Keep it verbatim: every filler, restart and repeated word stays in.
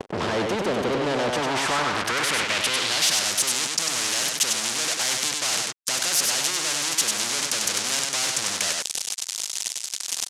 माहिती तंत्रज्ञानाच्या विश्वात भितर सरपाचो ह्या शाराचो यत्न म्हणल्यार चंदीगड आय टी पार्क, ताकाच राजीव गांधी चंदीगड तंत्रज्ञान पार्क म्हणटात.